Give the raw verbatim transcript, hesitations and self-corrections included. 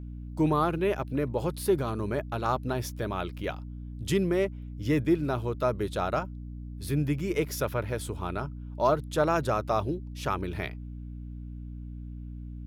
कुमार ने अपने बहुत से गानों में अलापना इस्तेमाल किया, जिनमें ये दिल न होता बेचारा, ज़िंदगी एक सफ़र है सुहाना और चला जाता हूँ शामिल हैं।